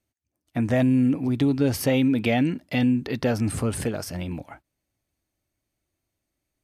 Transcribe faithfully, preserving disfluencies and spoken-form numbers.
And then we do the same again and it doesn't fulfill us anymore.